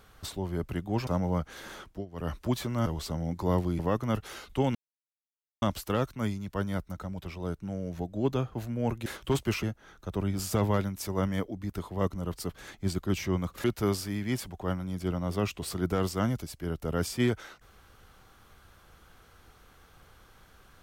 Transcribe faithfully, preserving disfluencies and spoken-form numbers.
условия Пригожина, самого повара Путина, у самого главы Вагнер, то он абстрактно и непонятно кому-то желает Нового года в морге, то спеши, который завален телами убитых вагнеровцев и заключенных. Это заявить буквально неделю назад, что Солидар занят, и теперь это Россия.